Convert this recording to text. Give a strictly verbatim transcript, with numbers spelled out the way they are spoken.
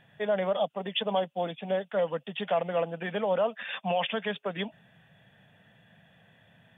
ാണ് ഇവർ അപ്രതീക്ഷിതമായി പോലീസിനെ വെട്ടിച്ച് കടന്നു കളഞ്ഞത്. ഇതിൽ ഒരാൾ മോഷണ കേസ് പ്രതിയും